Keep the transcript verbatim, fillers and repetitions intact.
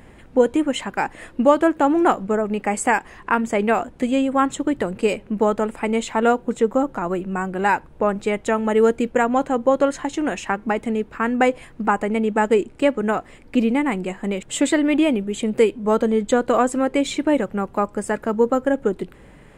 Botibo Shaka, Bodol Tomuno, Borogni Kaisa, Amsaino, Tuye Wansukui Tonke, Bodol Fine Shalo, Kuchugo, Kawi, Mangalak, Ponche Chong Mariwati Pramota, Bodol Hashuno, Shak by Tani Pan by Batanani Bagi, Kebuno, Kirina Nanga Hane, social media ni Bishinte, Bodoni Joto Osmote, Shibai Rokno, Kokasarka Bobagra Protut.